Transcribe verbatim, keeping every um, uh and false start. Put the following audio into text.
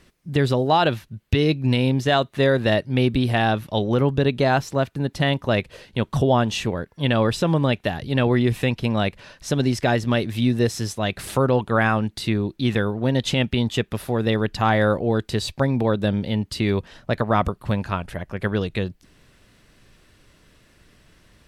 there's a lot of big names out there that maybe have a little bit of gas left in the tank, like, you know, Kawan Short, you know, or someone like that, you know, where you're thinking like some of these guys might view this as like fertile ground to either win a championship before they retire or to springboard them into like a Robert Quinn contract, like a really good.